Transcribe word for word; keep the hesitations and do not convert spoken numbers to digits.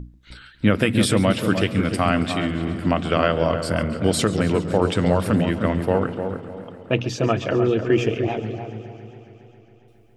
You know, thank you so much for taking the time to come on to Dialogues, and we'll certainly look forward to more from you going forward. Thank you so much. I really appreciate you having me.